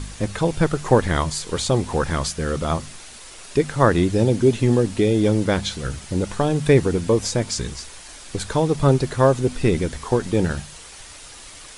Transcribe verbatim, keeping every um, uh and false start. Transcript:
At Culpeper Courthouse, or some courthouse thereabout, Dick Hardy, then a good-humored, gay young bachelor, and the prime favorite of both sexes, was called upon to carve the pig at the court dinner.